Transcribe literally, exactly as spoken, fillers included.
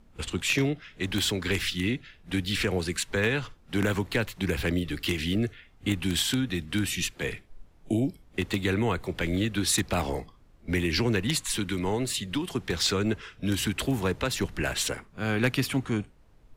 L'instruction est de son greffier, de différents experts, de l'avocate de la famille de Kevin et de ceux des deux suspects. O est également accompagné de ses parents. Mais les journalistes se demandent si d'autres personnes ne se trouveraient pas sur place. Euh, la question que